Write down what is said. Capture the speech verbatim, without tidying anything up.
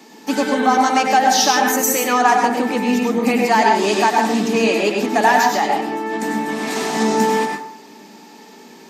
पुलवामा में कल शाम से सेना और आतंकियों के बीच मुठभेड़ जारी, एक आतंकी ढेर, एक की तलाश जारी।